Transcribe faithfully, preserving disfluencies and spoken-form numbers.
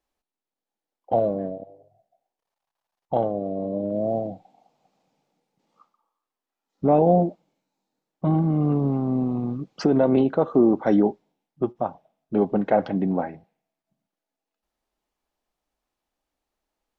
อ๋ออ๋อแล้วอืมสึนามิก็คือพายุหรือเปล่าหรือเป็นการแผ่นดินไหว